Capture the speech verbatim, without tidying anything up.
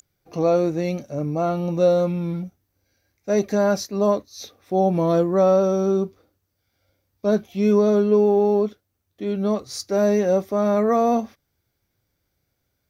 clothing among them. They cast lots for my robe. But you, O Lord, do not stay afar off.